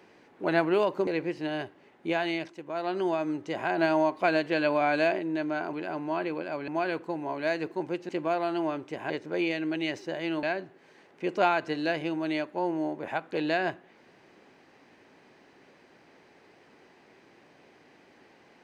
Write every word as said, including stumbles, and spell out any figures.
ونبلوكم بالفتنة يعني اختبارا وامتحانا. وقال جل وعلا إنما بالأموال والأولادكم وأولادكم فتنة اختبارا وامتحانا يتبين من يستعين بالأولاد في طاعة الله ومن يقوم بحق الله